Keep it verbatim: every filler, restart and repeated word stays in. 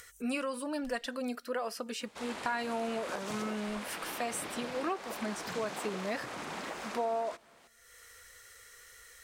Nie rozumiem, dlaczego niektóre osoby się płytają w kwestii urlopów menstruacyjnych, bo